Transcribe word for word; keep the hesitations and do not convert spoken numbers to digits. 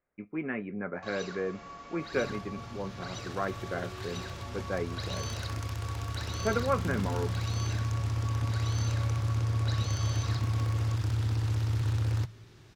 If we know you've never heard of him, we certainly didn't want to have to write about him, but there you go. So there was no moral.